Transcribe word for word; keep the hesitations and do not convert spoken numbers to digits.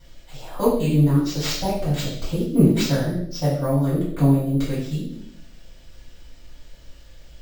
"I hope you do not suspect us of taking it, sir," said Roland, going into a heat.